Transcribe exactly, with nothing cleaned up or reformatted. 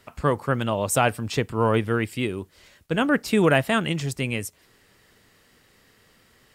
a pro-criminal aside from Chip Roy, very few. But number two, what I found interesting is